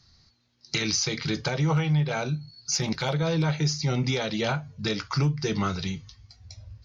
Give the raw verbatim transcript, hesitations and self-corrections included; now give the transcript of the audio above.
El secretario general se encarga de la gestión diaria del Club de Madrid.